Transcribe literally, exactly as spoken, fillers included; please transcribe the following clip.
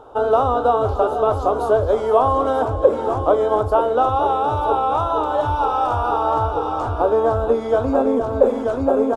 الله داشت از بس شمس ایوانه ای مطلع علی علی علی علی علی